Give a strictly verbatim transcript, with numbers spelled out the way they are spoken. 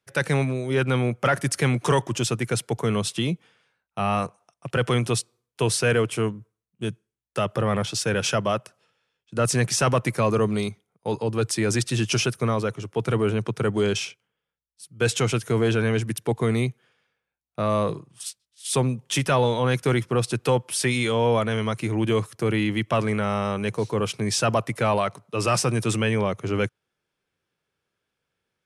k takému jednému praktickému kroku, čo sa týka spokojnosti a, a prepojím to s tou sériou, čo je tá prvá naša séria Šabat, že dať si nejaký sabatikál drobný od, od vecí a zistiť, že čo všetko naozaj akože potrebuješ, nepotrebuješ, bez čoho všetkého vieš a nevieš byť spokojný. Uh, som čítal o niektorých proste top C E O a neviem akých ľuďoch, ktorí vypadli na niekoľkoročný sabatikál a zásadne to zmenilo akože vek.